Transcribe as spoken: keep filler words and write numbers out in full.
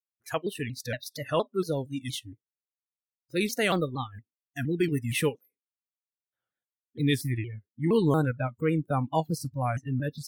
troubleshooting steps to help resolve the issue. Please stay on the line, and we'll be with you shortly. In this video, you will learn about Green Thumb office supplies emergency